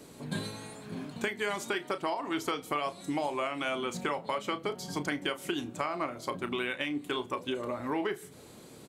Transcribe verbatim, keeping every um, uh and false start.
Tänkte göra en stekt tartar istället för att mala den eller skrapa köttet. Så tänkte jag fintärna det så att det blir enkelt att göra en råbiff.